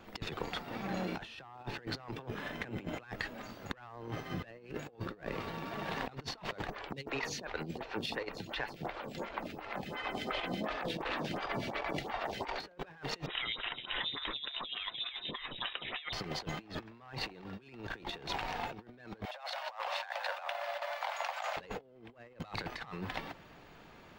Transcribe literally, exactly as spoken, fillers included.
difficult. A shire, for example, can be black, brown, bay, or grey, and the Suffolk may be seven different shades of chestnut. So perhaps in the absence of these mighty and willing creatures, and remember just one fact about them. They all weigh about a ton,